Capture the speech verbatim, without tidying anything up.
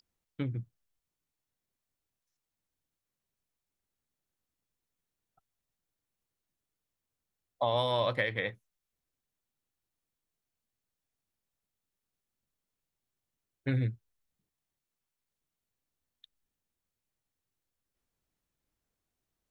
嗯哦，OK OK，嗯哼